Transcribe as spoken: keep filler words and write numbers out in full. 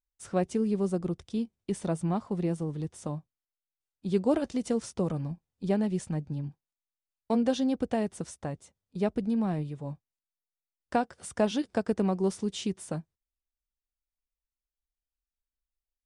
схватил его за грудки и с размаху врезал в лицо. Егор отлетел в сторону, я навис над ним. Он даже не пытается встать, я поднимаю его. Как, скажи, как это могло случиться?